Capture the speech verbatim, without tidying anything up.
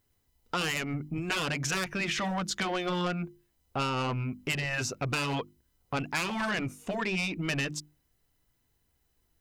I am not exactly sure what's going on. Um, it is about an hour and forty-eight minutes